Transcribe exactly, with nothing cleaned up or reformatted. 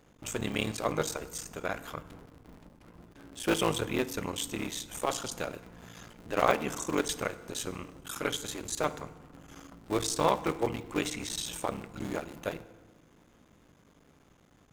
van die mens anderzijds te werk gaan. Soos ons reeds in ons studies vasgestel het, draai die groot stryd tussen Christus en Satan hoofsaaklik om die kwessies van loyaliteit.